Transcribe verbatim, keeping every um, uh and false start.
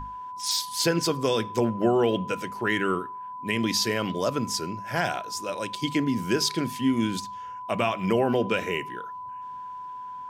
sense of the like the world that the creator, namely Sam Levinson, has. That like he can be this confused about normal behavior.